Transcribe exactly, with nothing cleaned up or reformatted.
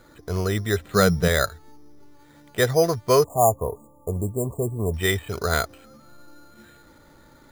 and leave your thread there. Get hold of both hackles and begin taking adjacent wraps.